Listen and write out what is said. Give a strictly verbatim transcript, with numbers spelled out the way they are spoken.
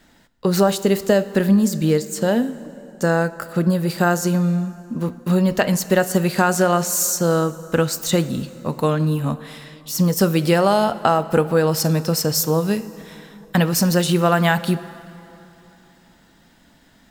Obzvlášť tedy v té první sbírce, tak hodně vycházím, hodně ta inspirace vycházela z prostředí okolního. Že jsem něco viděla a propojilo se mi to se slovy, anebo jsem zažívala nějaký